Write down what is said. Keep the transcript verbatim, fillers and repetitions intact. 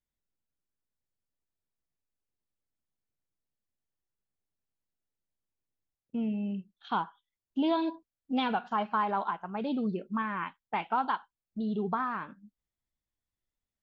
อืมค่ะเรื่องแนวแบบไซไฟเราอาจจะไม่ได้ดูเยอะมากแต่ก็แบบมีดูบ้าง